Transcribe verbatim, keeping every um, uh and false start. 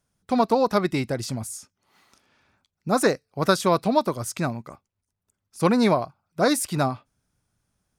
トマトを食べていたりします。なぜ私はトマトが好きなのか。それには大好きな